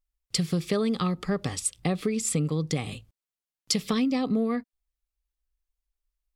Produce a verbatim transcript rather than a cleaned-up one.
to fulfilling our purpose every single day. To find out more,